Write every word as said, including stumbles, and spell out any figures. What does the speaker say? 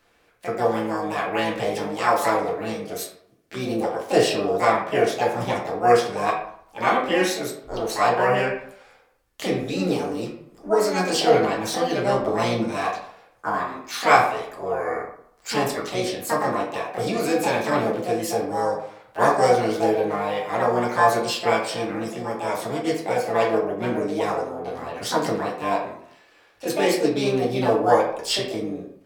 for going on that rampage on the outside of the ring, just beating up officials. Adam Pearce definitely had the worst of that. And Adam Pearce, is a little sidebar here, conveniently wasn't at the show tonight. And I still need to go blame that on traffic or transportation, something like that. But he was in San Antonio because he said, well, Brock Lesnar is there tonight. I don't want to cause a distraction or anything like that. So maybe it's best that I go remember the Alamo tonight or something like that. Just basically being the, you know what, chicken